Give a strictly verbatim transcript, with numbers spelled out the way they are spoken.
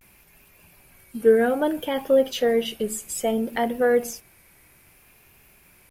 The Roman Catholic church is Saint Edward's.